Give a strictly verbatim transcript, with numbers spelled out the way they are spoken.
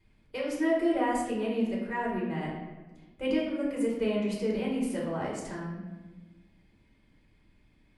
It was no good asking any of the crowd we met. They didn't look as if they understood any civilized tongue.